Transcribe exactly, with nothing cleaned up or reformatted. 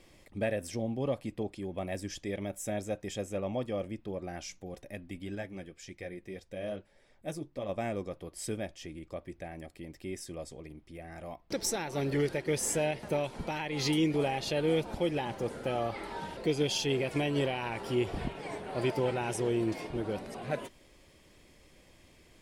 Berec Zsombor, aki Tokióban ezüstérmet szerzett, és ezzel a magyar vitorlássport eddigi legnagyobb sikerét érte el, ezúttal a válogatott szövetségi kapitányaként készül az olimpiára. Több százan gyűltek össze a párizsi indulás előtt. Hogy látott te a közösséget, mennyire áll ki a vitorlázóink mögött? Hát